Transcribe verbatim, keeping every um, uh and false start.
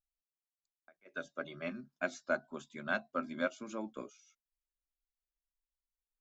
Aquest experiment ha estat qüestionat per diversos autors.